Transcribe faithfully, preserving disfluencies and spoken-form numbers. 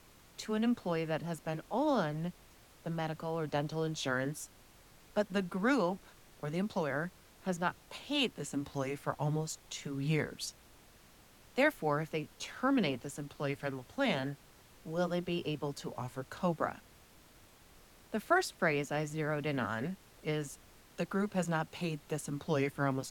to an employee that has been on the medical or dental insurance, but the group or the employer has not paid this employee for almost two years. Therefore, if they terminate this employee from the plan, will they be able to offer COBRA? The first phrase I zeroed in on is the group has not paid this employee for almost